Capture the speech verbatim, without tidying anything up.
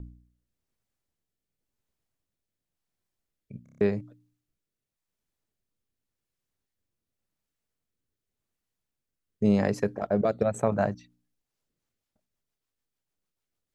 Ok. Sim, aí você tá, aí bateu a saudade.